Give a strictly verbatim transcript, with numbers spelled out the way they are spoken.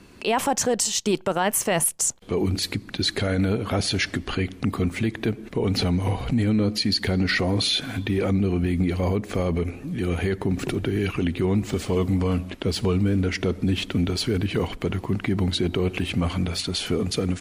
er vertritt, steht bereits fest. Bei uns gibt es keine rassisch geprägten Konflikte. Bei uns haben auch Neonazis keine Chance, die andere wegen ihrer Hautfarbe, ihrer Herkunft oder ihrer Religion verfolgen wollen. Das wollen wir in der Stadt nicht und das werde ich auch bei der Kundgebung sehr deutlich machen, dass das für uns eine